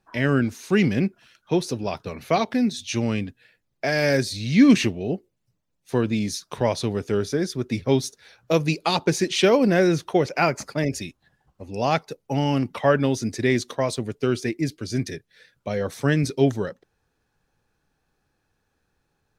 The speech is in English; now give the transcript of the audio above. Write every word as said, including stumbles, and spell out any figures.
Aaron Freeman, host of Locked On Falcons, joined as usual for these crossover Thursdays with the host of the opposite show, and that is, of course, Alex Clancy of Locked On Cardinals. And today's crossover Thursday is presented by our friends over at